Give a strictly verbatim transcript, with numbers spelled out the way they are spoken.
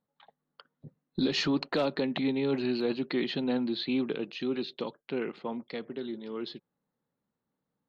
Lashutka continued his education and received a Juris Doctor from Capital University.